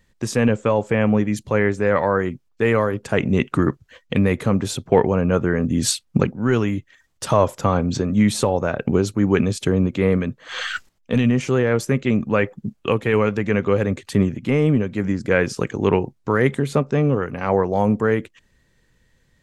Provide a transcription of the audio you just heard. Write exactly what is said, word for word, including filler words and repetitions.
this N F L family, these players, they are a they are a tight-knit group, and they come to support one another in these like really tough times. And you saw that as we witnessed during the game. And And initially I was thinking like, okay, well, are they going to go ahead and continue the game? You know, give these guys like a little break or something, or an hour long break.